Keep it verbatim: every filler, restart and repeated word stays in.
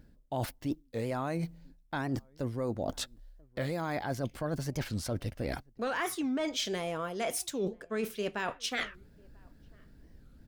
of the A I and the robot. A I as a product is a different subject, but yeah. Well, as you mention A I, let's talk briefly about chat.